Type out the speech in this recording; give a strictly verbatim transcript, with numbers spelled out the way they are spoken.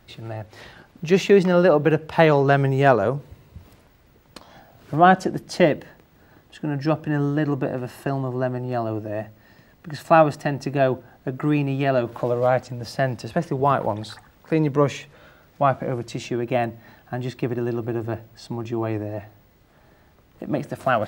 there. Just using a little bit of pale lemon yellow. Right at the tip, I'm just going to drop in a little bit of a film of lemon yellow there, because flowers tend to go a greeny yellow colour right in the centre, especially white ones. Clean your brush, wipe it over tissue again, and just give it a little bit of a smudge away there. It makes the flower